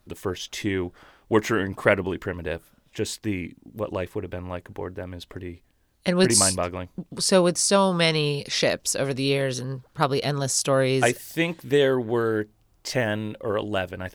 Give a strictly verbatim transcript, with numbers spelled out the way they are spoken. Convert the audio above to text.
the first two, which are incredibly primitive. Just the what life would have been like aboard them is pretty, and with, pretty mind-boggling. So with so many ships over the years and probably endless stories. I think there were ten or eleven. I